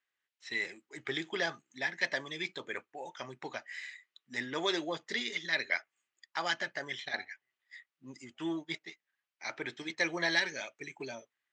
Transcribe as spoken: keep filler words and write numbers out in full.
Sí, y películas largas también he visto, pero poca, muy poca. El Lobo de Wall Street es larga. Avatar también es larga. Mm, ¿y tú viste? Ah, pero ¿tú viste alguna larga película?